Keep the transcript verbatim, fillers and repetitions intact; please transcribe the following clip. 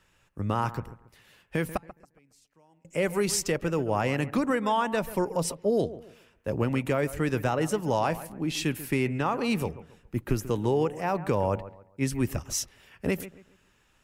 Remarkable. Her faith has been strong every step of the way, and a good reminder for us all that when we go through the valleys of life, we should fear no evil, because the Lord our God is with us. And if